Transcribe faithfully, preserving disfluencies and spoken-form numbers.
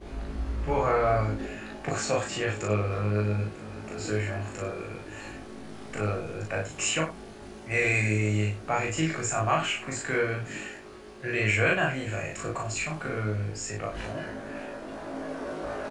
pour, euh, pour sortir de, de ce genre de, de, d'addiction. Et paraît-il que ça marche, puisque les jeunes arrivent à être conscients que c'est pas bon.